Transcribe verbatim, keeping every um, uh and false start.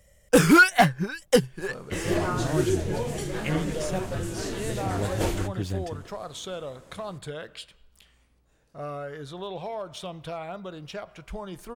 To try to set a context uh, is a little hard sometime, but in chapter twenty-three